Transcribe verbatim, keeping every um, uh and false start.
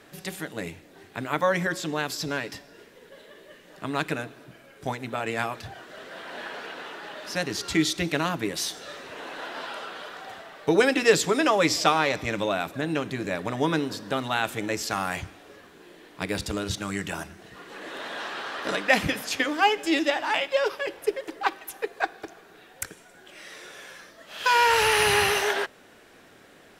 differently. I mean, I've already heard some laughs tonight. I'm not gonna point anybody out. That is too stinking obvious. But women do this. Women always sigh at the end of a laugh. Men don't do that. When a woman's done laughing, they sigh. I guess to let us know you're done. They're like, that is true. I do that. I do. I do that. I do that.